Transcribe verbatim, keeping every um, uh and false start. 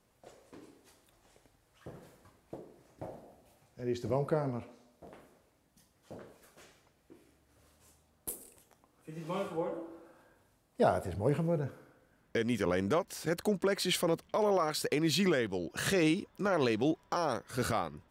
En hier is de woonkamer. Vind je het mooi geworden? Ja, het is mooi geworden. En niet alleen dat, het complex is van het allerlaagste energielabel G naar label A gegaan.